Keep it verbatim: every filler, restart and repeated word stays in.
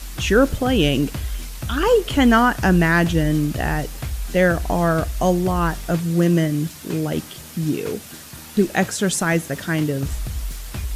you're playing, I cannot imagine that there are a lot of women like you who exercise the kind of